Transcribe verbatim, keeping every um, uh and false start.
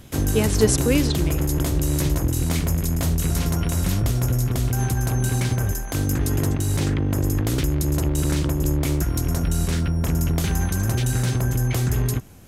He has displeased me.